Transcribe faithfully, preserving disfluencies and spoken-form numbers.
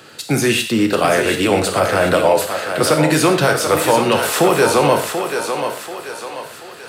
sich die drei Regierungsparteien darauf, dass eine Gesundheitsreform noch vor der Sommer